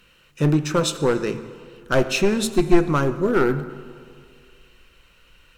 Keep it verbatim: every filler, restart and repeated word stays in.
and be trustworthy. I choose to give my word